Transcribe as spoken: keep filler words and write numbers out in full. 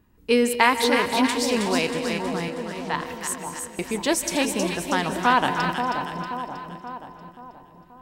is actually an interesting way to pinpoint facts. If you're just taking the final product and